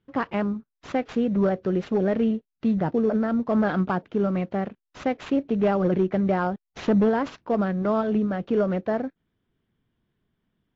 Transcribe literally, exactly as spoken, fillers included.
kilometer, Seksi dua tulis Wuleri, tiga puluh enam koma empat kilometer, Seksi tiga Wuleri Kendal, sebelas koma nol lima kilometer.